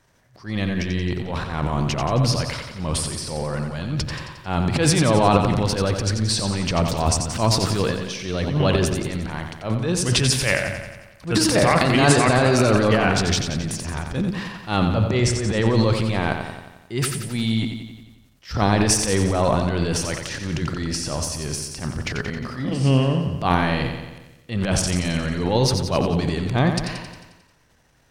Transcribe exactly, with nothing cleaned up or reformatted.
green energy will have on jobs, like mostly solar and wind. Um, because, you know, a lot of people say, like, there's going to be so many jobs lost in the fossil fuel industry. Like, what is the impact of this? Which is fair. Which is fair. And that is, that is a real yeah. conversation that needs to happen. Um, but basically, they were looking at if we try to stay well under this, like, two degrees Celsius temperature increase mm-hmm. by investing in renewables, what will be the impact?